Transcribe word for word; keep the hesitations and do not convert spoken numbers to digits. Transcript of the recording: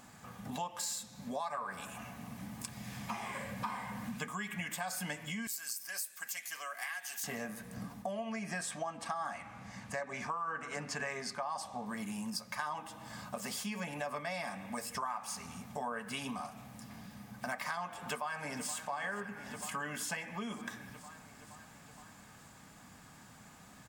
looks watery. The Greek New Testament uses this particular adjective only this one time that we heard in today's gospel readings, account of the healing of a man with dropsy or edema, an account divinely inspired through Saint Luke.